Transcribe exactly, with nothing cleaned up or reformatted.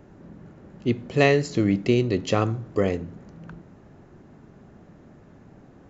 It plans to retain the Jump brand.